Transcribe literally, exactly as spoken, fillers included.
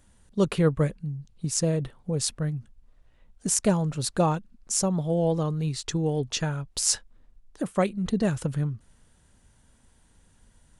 "Look here, Breton," he said, whispering. "The scoundrel's got some hold on these two old chaps. They're frightened to death of him."